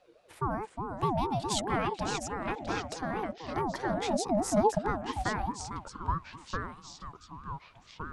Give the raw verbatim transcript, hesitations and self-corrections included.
For they may be described as at that time unconscious in the sense of the fight.